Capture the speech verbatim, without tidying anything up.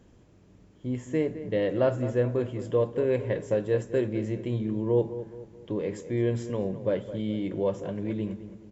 He said that last December his daughter had suggested visiting Europe to experience snow but he was unwilling